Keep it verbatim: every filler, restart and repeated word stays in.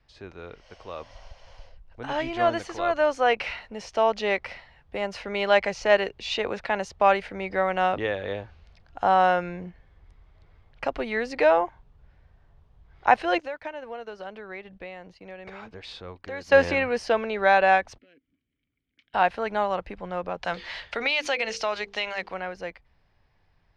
to the, the club? When did uh, you, you know, this is club? one of those, like, nostalgic bands for me. Like I said, it, shit was kind of spotty for me growing up. Yeah, yeah. Um, a couple years ago, I feel like they're kind of one of those underrated bands, you know what I mean? God, they're so good, They're associated man. with so many rad acts, but uh, I feel like not a lot of people know about them. For me, it's like a nostalgic thing, like when I was, like,